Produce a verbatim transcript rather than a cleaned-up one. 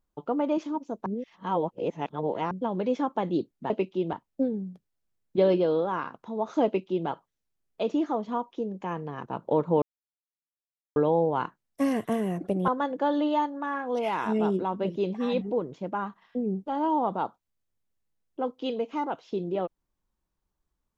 ก็ไม่ได้ชอบสไตล์เอาโอเคค่ะเราบอกว่าเราไม่ได้ชอบปลาดิบแบบไปกินแบบอืมเยอะๆอ่ะเพราะว่าเคยไปกินแบบไอ้ที่เขาชอบกินกันอ่ะแบบโอโทโร่อ่ะอ่าอ่าเป็นแล้วมันก็เลี่ยนมากเลยอ่ะใช่แบบเราไปเหมือนกินที่กันญี่ปุ่นใช่ป่ะอืมแล้วเราอะแบบเรากินไปแค่แบบชิ้นเดียว